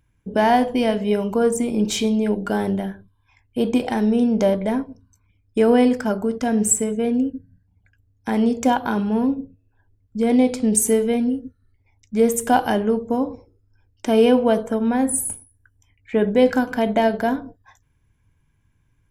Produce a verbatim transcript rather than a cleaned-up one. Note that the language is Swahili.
Baadhi ya viongozi nchini Uganda: Idi Amin Dada, Yoweri Kaguta Museveni, Anita Among, Janet Museveni, Jessica Alupo, Tayewa Thomas, Rebecca Kadaga